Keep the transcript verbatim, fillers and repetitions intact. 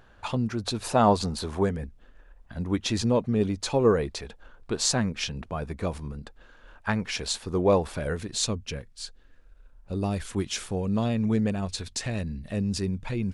hundreds of thousands of women, and which is not merely tolerated but sanctioned by the government, anxious for the welfare of its subjects. A life which for nine women out of ten ends in painful